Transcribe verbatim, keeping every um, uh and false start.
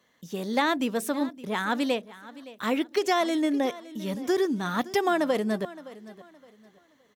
എല്ലാ ദിവസവും രാവിലെ അഴുക്കുചാലിൽ നിന്ന് എന്തൊരു നാറ്റമാണ് വരുന്നത്.